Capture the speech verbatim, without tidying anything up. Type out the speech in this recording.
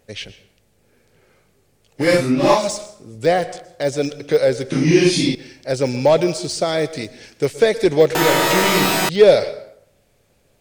nation. We have lost that as, an, as a community, as a modern society. The fact that what we are doing here